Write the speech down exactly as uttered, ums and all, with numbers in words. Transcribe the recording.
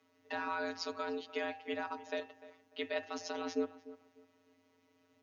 Der Hagelzucker nicht direkt wieder abfällt, gib etwas zerlassene